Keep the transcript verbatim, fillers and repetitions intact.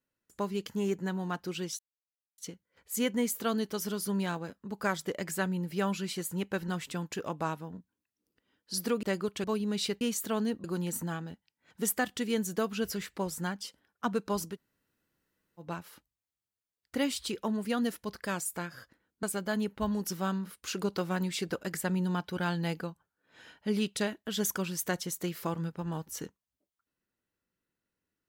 z powiek niejednemu maturzyście. Z jednej strony to zrozumiałe, bo każdy egzamin wiąże się z niepewnością czy obawą. Z drugiej tego, czego boimy się, tej strony go nie znamy. Wystarczy więc dobrze coś poznać, aby pozbyć się obaw. Treści omówione w podcastach ma zadanie pomóc Wam w przygotowaniu się do egzaminu maturalnego. Liczę, że skorzystacie z tej formy pomocy.